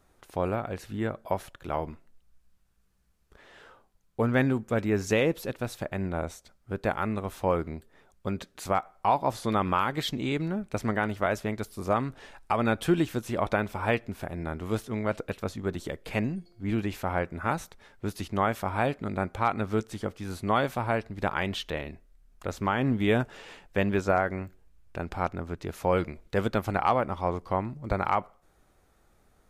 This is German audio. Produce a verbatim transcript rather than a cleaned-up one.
kraftvoller, als wir oft glauben. Und wenn du bei dir selbst etwas veränderst, wird der andere folgen. Und zwar auch auf so einer magischen Ebene, dass man gar nicht weiß, wie hängt das zusammen. Aber natürlich wird sich auch dein Verhalten verändern. Du wirst irgendwas etwas über dich erkennen, wie du dich verhalten hast, wirst dich neu verhalten und dein Partner wird sich auf dieses neue Verhalten wieder einstellen. Das meinen wir, wenn wir sagen, dein Partner wird dir folgen. Der wird dann von der Arbeit nach Hause kommen und deine Arbeit